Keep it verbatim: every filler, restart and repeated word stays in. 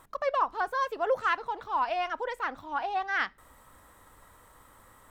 ก็ไปบอกเพอร์เซอร์สิว่าลูกค้าเป็นคนขอเองอะผู้โดยสารขอเองอะ